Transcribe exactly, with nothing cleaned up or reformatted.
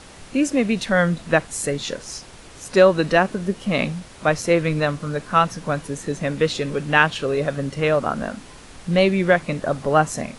These may be termed vexatious. Still, the death of the king, by saving them from the consequences his ambition would naturally have entailed on them, may be reckoned a blessing,